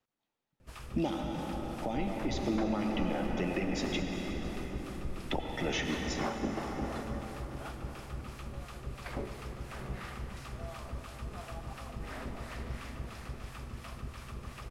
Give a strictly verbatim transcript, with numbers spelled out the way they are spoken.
Na, quai es pel mumaint üna tendenza chi tot la Svizra.